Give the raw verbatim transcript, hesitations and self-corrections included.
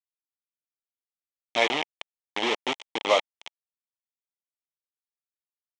найди две тысячи двадцать.